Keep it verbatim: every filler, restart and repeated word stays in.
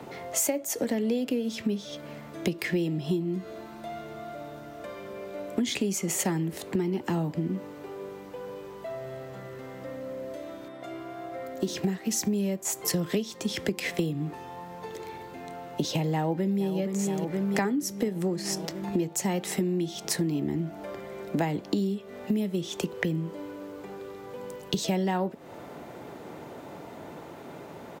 setz oder lege ich mich bequem hin und schließe sanft meine Augen. Ich mache es mir jetzt so richtig bequem. Ich erlaube mir jetzt ganz bewusst, mir Zeit für mich zu nehmen, weil ich mir wichtig bin. Ich erlaube